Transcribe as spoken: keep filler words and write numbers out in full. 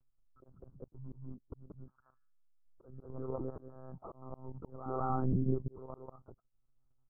Vzdělání